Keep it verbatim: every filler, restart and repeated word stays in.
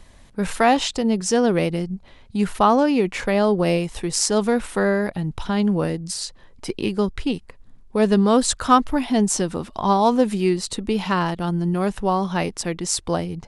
Refreshed and exhilarated, you follow your trail way through silver fir and pine woods to Eagle Peak, where the most comprehensive of all the views to be had on the North Wall Heights are displayed.